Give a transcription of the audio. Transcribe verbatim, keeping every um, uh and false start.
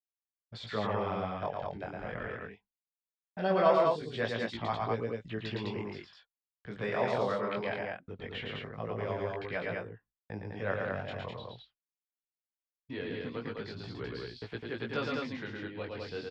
a strong uh, help in that priority. And I would also suggest you talk with your teammates, because they also are looking at the picture. How do we all work together and hit our financial goals? Yeah, you can look at this in two ways. If it, if it doesn't contribute, like I said,